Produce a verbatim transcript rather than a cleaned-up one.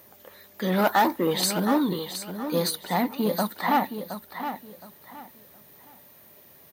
Grow angry slowly, there's plenty of time.